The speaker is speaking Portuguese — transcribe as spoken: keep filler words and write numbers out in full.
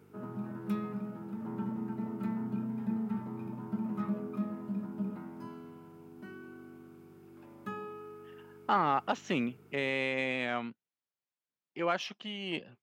Ah, assim, eh, eu acho que